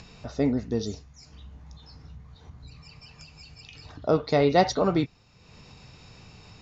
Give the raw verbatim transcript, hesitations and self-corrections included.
My finger's busy. Okay, that's going to be